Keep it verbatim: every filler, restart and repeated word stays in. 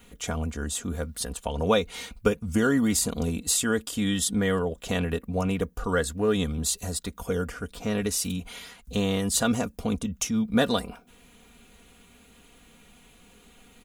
challengers who have since fallen away. But very recently, Syracuse mayoral candidate Juanita Perez Williams has declared her candidacy, and some have pointed to meddling.